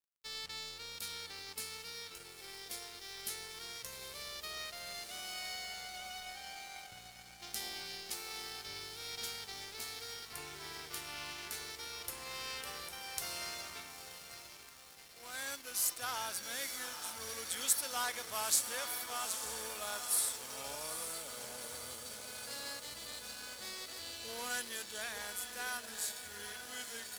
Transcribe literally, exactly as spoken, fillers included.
The stars make it true, just like a Pastafari's that's all. When you dance down the street with the